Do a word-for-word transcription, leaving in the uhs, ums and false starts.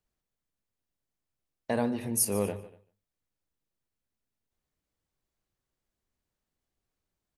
Era un difensore.